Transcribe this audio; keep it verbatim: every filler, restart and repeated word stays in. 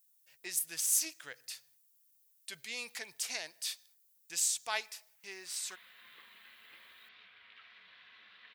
is the secret to being content despite his circumstances.